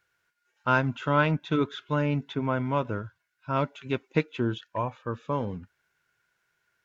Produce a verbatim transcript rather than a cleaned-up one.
I'm trying to explain to my mother how to get pictures off her phone.